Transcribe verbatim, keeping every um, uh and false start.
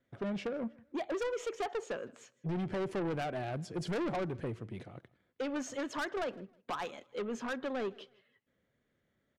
Fan show? Yeah, it was only six episodes. Did you pay for without ads? It's very hard to pay for Peacock. It was it was hard to like buy it. It was hard to like